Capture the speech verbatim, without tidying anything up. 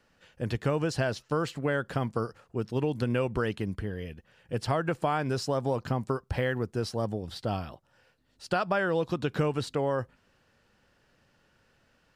And Tecovas has first wear comfort with little to no break-in period. It's hard to find this level of comfort paired with this level of style. Stop by your local Tecovas store